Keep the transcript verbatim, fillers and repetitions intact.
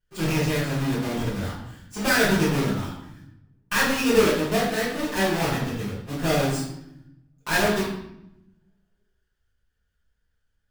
twenty years and we are going to ground. Somebody put their name out. I think he can do it. And that frankly, I want him to do it because I don't think